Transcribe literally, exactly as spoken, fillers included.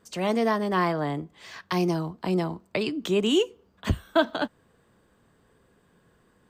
Stranded on an island. I know, I know. Are you giddy?